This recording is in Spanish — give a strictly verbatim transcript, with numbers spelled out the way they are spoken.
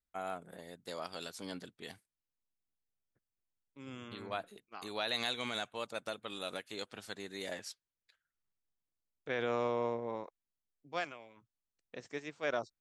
Ah, eh, debajo de las uñas del pie. Mm, Igual, no, igual en algo me la puedo tratar, pero la verdad que yo preferiría eso. pero bueno, es que si fueras